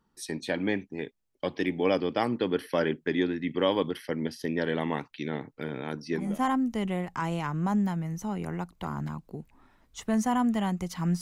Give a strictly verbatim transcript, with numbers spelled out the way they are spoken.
Essenzialmente ho tribolato tanto per fare il periodo di prova per farmi assegnare la macchina eh, aziendale. 다른 사람들을 아예 안 만나면서 연락도 안 하고 주변 사람들한테 잠수